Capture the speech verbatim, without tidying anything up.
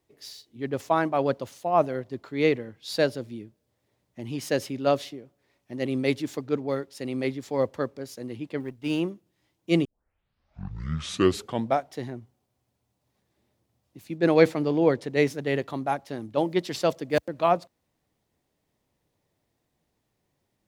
You're defined by what the Father, the Creator, says of you. And He says He loves you, and that He made you for good works, and He made you for a purpose, and that He can redeem any. He says, come back to Him. If you've been away from the Lord, today's the day to come back to Him. Don't get yourself together. God's